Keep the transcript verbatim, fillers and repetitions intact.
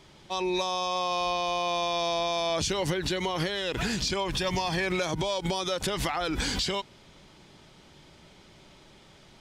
الله شوف الجماهير، شوف جماهير الأحباب ماذا تفعل. شوف